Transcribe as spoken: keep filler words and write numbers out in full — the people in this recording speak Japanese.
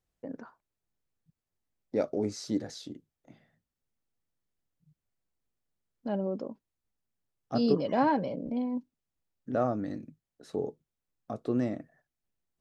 てんだ。いや、美味しいらしい。なるほど。あといいね、ラーメンね。ラーメン、そう。あとね、